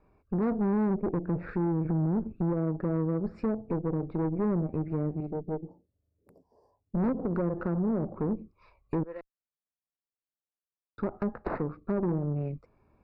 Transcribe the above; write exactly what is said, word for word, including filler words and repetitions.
Gavumenti ekafirimu yagaba busya ebiragiro byona ebyabirebere n'okugarukamu okwe ebiragiro Act of Parliament